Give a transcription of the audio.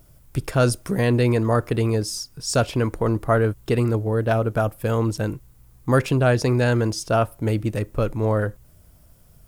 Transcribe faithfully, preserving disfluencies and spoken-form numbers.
because branding and marketing is such an important part of getting the word out about films and merchandising them and stuff, maybe they put more